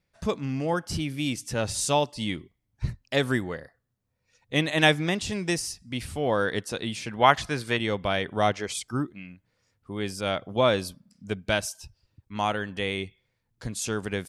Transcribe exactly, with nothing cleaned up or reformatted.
put more T Vs to assault you everywhere. And and I've mentioned this before. It's a, you should watch this video by Roger Scruton, who is uh, was the best modern day conservative